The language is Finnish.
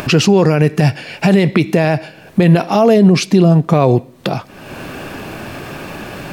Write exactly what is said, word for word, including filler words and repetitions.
se suoraan, että hänen pitää mennä alennustilan kautta